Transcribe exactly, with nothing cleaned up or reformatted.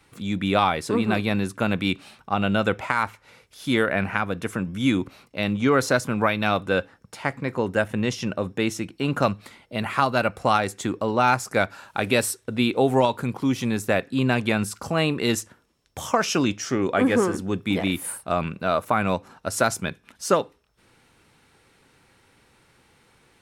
U B I. So mm-hmm. Ina Yen is going to be on another path here and have a different view. And your assessment right now of the technical definition of basic income and how that applies to Alaska, I guess the overall conclusion is that Ina Yen's claim is partially true, I mm-hmm. guess is, would be yes. the um, uh, final assessment. So